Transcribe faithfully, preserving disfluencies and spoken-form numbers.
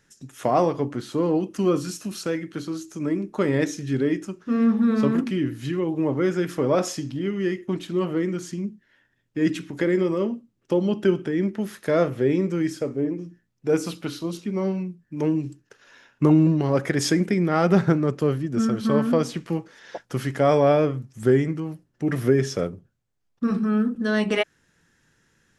fala com a pessoa, ou tu, às vezes tu segue pessoas que tu nem conhece direito, só Uhum. porque viu alguma vez, aí foi lá, seguiu, e aí continua vendo assim. E aí, tipo, querendo ou não, toma o teu tempo ficar vendo e sabendo dessas pessoas que não, não, não acrescentem nada na tua vida, sabe? Só faz, Uhum. tipo, tu ficar lá vendo por ver, sabe? Uhum. Não é